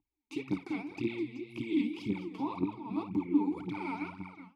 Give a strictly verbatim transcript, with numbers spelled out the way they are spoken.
tye ka kati ki i kin pol ma bulu otara.